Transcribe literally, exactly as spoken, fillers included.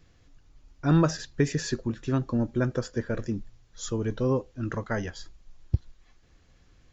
Ambas especies se cultivan como plantas de jardín, sobre todo en rocallas.